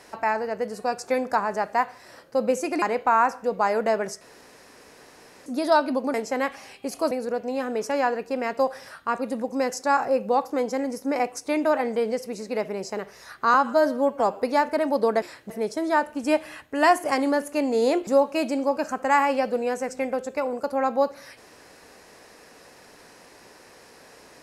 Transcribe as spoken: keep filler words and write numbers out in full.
पैदा हो जाते हैं जिसको एक्सटेंट कहा जाता है। तो बेसिकली हमारे पास जो बायोडाइवर्सिटी, ये जो आपकी बुक में मेंशन है इसको ज़रूरत नहीं है, हमेशा याद रखिए। मैं तो आपकी जो बुक में एक्स्ट्रा एक बॉक्स मेंशन है जिसमें एक्सटेंट और एंडेंजर स्पीशीज़ की डेफिनेशन है, आप बस वो टॉपिक याद करें, वो दो डेफिनेशन याद कीजिए, प्लस एनिमल्स के नेम जो कि जिनको के ख़तरा है या दुनिया से एक्सटेंट हो चुके हैं उनका थोड़ा बहुत